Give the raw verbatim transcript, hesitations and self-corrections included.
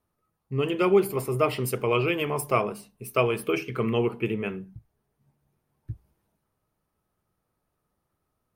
Но недовольство создавшимся положением осталось и стало источником новых перемен.